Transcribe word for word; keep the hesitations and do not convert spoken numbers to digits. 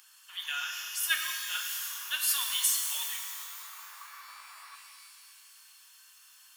Village cinquante-neuf neuf cent dix Bondu.